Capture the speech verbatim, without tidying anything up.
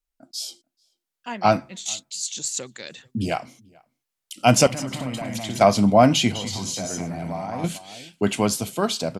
I mean, on, it's, it's just so good. Yeah. On September twenty-ninth, two thousand one, she hosted Saturday Night Live, which was the first episode